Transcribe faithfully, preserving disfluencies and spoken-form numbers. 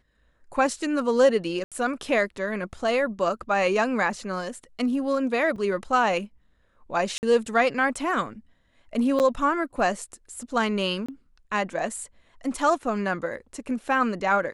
Question the validity of some character in a play or book by a young rationalist, and he will invariably reply, "Why, she lived right in our town," and he will upon request supply name, address, and telephone number to confound the doubter.